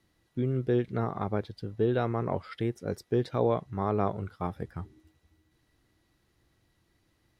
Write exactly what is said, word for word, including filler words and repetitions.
Bühnenbildner arbeitete Wildermann auch stets als Bildhauer, Maler und Grafiker.